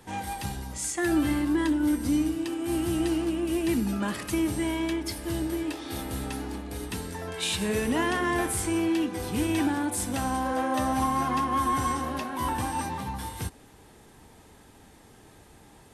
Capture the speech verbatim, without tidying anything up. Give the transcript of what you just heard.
Sunday-Melodie macht die Welt für mich schöner, als sie jemals war.